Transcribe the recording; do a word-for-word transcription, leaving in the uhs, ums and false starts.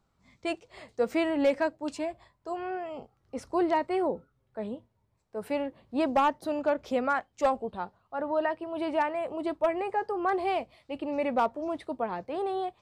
ठीक। तो फिर लेखक पूछे तुम स्कूल जाते हो कहीं? तो फिर ये बात सुनकर खेमा चौंक उठा और बोला कि मुझे जाने मुझे पढ़ने का तो मन है, लेकिन मेरे बापू मुझको पढ़ाते ही नहीं है,